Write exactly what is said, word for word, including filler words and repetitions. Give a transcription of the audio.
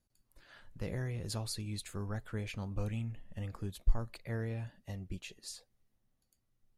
The area is also used for recreational boating and includes park area and beaches.